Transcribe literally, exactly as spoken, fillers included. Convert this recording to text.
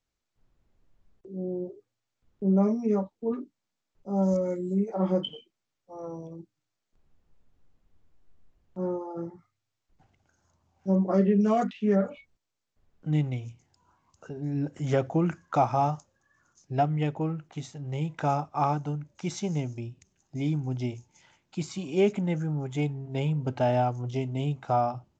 ولم يقل آه لي أحد uh, uh, um, I did not hear. नहीं नहीं यकुल कहा, लम यकुल किस नहीं कहा, आहदुन किसी ने भी, ली मुझे किसी एक ने भी मुझे नहीं बताया, मुझे नहीं कहा,